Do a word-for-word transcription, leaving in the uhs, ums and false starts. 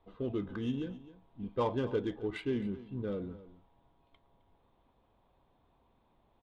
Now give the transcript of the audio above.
En fond de grille, il parvient à décrocher une finale.